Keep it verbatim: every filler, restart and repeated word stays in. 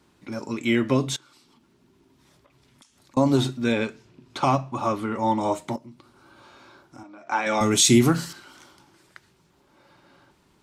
little earbuds. On the, the top we have your on off button and an I R receiver.